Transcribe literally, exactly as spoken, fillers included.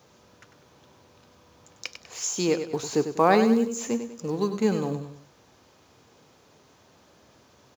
все усыпальницы глубину